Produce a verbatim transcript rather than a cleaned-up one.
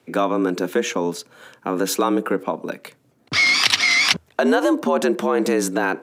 government officials of the Islamic Republic. Another important point is that